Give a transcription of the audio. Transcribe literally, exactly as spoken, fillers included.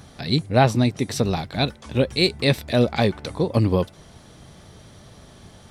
है राजनैतिक सल्लाहकार र एएफएल आयुक्तको अनुभव।